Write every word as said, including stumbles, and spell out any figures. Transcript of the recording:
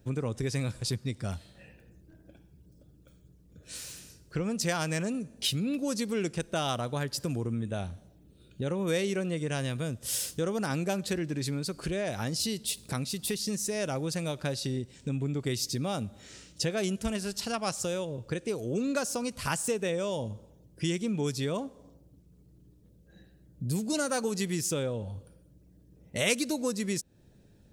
분들은 어떻게 생각하십니까? 그러면 제 아내는 김고집을 넣겠다라고 할지도 모릅니다. 여러분 왜 이런 얘기를 하냐면, 여러분 안강채를 들으시면서 그래 안씨 강씨 최신 쎄라고 생각하시는 분도 계시지만, 제가 인터넷에서 찾아봤어요. 그랬더니 온갖 성이 다 세대요. 그 얘기는 뭐지요? 누구나 다 고집이 있어요. 애기도 고집이 있어요.